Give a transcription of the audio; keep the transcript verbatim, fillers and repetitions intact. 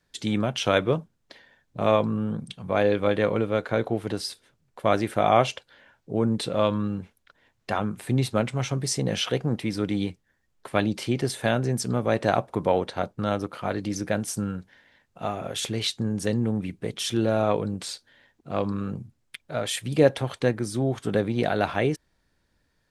die Mattscheibe, ähm, weil, weil der Oliver Kalkofe das quasi verarscht. Und ähm, da finde ich es manchmal schon ein bisschen erschreckend, wie so die Qualität des Fernsehens immer weiter abgebaut hat. Ne? Also gerade diese ganzen äh, schlechten Sendungen wie Bachelor und ähm, äh, Schwiegertochter gesucht oder wie die alle heißen.